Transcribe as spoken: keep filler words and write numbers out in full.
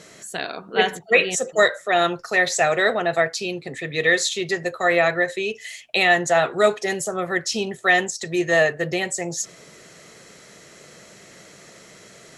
So that's great support from Claire Souter, one of our teen contributors. She did the choreography and uh, roped in some of her teen friends to be the, the dancing